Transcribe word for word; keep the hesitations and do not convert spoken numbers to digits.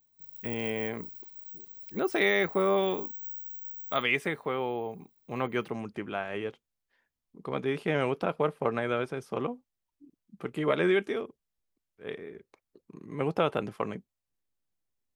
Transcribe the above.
Eh, no sé, juego. A veces juego uno que otro multiplayer. Como te dije, me gusta jugar Fortnite a veces solo. Porque igual es divertido. Eh, me gusta bastante Fortnite.